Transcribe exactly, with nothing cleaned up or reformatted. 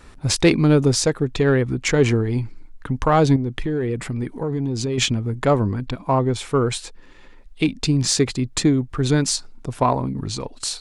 A statement of the Secretary of the Treasury, comprising the period from the organization of the government to August first, eighteen sixty-two, presents the following results.